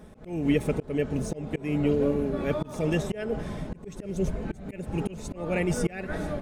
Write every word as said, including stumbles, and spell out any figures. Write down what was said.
E afetou também a produção um bocadinho, a produção deste ano. E depois temos uns pequenos produtores que estão agora a iniciar,